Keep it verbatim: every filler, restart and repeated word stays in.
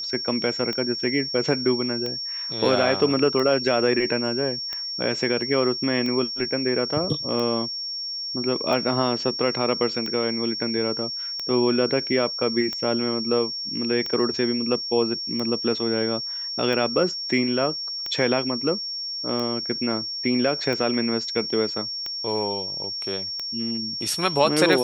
उससे कम पैसा रखा जिससे कि पैसा डूब ना जाए, और आए तो या मतलब थोड़ा ज्यादा ही रिटर्न आ जाए, ऐसे करके। और उसमें एनुअल रिटर्न दे रहा था, अ, मतलब आठ- हाँ सत्रह अठारह परसेंट का एनुअल रिटर्न दे रहा था। तो बोल रहा था कि आपका बीस साल में मतलब मतलब एक करोड़ से भी मतलब पॉजिटिव मतलब प्लस हो जाएगा, अगर आप बस तीन लाख, छह लाख, मतलब अ, कितना, तीन लाख छह साल में इन्वेस्ट करते हो ऐसा। ओ ओके। हम्म। इसमें बहुत मेरे सारे को